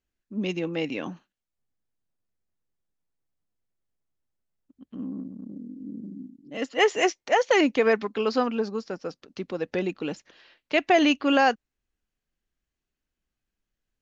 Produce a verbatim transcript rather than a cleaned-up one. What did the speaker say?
Medio, medio. Mm, Es, es, es, esto tiene que ver porque a los hombres les gusta este tipo de películas. ¿Qué película